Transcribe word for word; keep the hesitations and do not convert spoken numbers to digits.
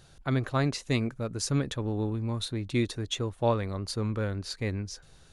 I'm inclined to think that the summit trouble will be mostly due to the chill falling on sunburned skins.